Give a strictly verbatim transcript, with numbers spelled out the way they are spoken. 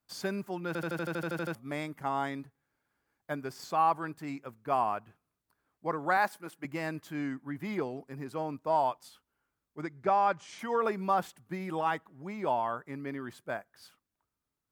sinfulness of mankind and the sovereignty of God, what Erasmus began to reveal in his own thoughts were that God surely must be like we are in many respects.